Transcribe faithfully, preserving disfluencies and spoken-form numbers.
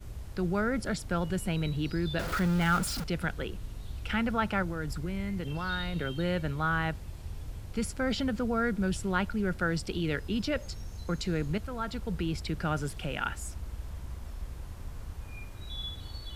The words are spelled the same in Hebrew, but pronounced differently, kind of like our words wind and wind or live and live. This version of the word most likely refers to either Egypt or to a mythological beast who causes chaos.